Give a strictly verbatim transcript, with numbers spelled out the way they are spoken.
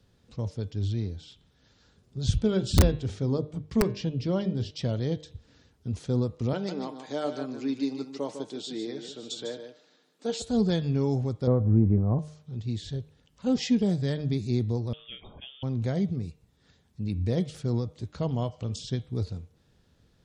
prophet Isaiah. The Spirit said to Philip, "Approach and join this chariot." And Philip, running up, heard him reading the prophet Isaiah, and said, "Dost thou then know what thou art reading of?" And he said, "How should I then be able that one guide me?" And he begged Philip to come up and sit with him.